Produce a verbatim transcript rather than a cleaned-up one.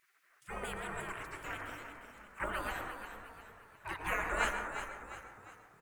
พรุ่งนี้เป็นวันราชการนะรู้หรือยังหยุดยาวด้วย